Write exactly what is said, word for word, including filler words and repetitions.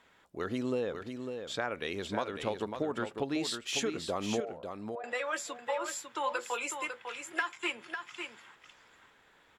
where he lived. Where he lived. Saturday, his Saturday, mother told his reporters mother told police, reporters, should, police have done should have done more. When they were supposed, when they were supposed to, the police did, the police, nothing, nothing.